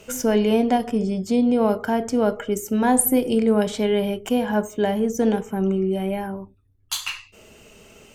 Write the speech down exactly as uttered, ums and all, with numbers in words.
walienda kijijini wakati wa Krismasi ili washerehekee hafla hizo na familia yao.